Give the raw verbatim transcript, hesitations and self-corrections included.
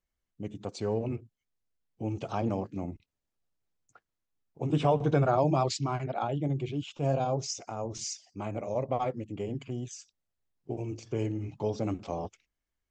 Meditation und Einordnung. Und ich halte den Raum aus meiner eigenen Geschichte heraus, aus meiner Arbeit mit den Game Keys und dem Goldenen Pfad.